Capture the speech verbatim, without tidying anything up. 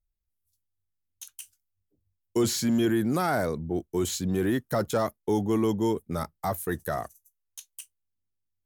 Osimiri Nile bụ osimiri kacha ogologo na Afrịka.